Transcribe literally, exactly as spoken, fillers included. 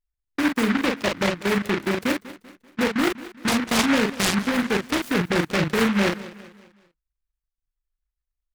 Uy tín được cộng đồng đơn vị yêu thích. Được biết, món cá nồi cán riêng được phát triển bởi cảnh bên một.